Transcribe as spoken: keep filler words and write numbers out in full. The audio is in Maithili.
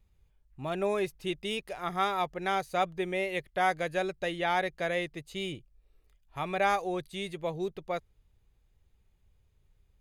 मनोस्थितिक अहाँ अपना शब्दमे एकटा गज़ल तैआर करैत छी, हमरा ओ चीज बहुत पसिन्न अछि।